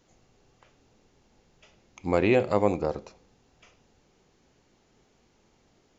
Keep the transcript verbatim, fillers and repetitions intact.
мария авангард